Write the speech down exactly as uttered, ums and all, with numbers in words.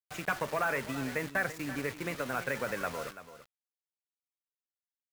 capacità popolare di inventarsi il divertimento nella tregua del lavoro.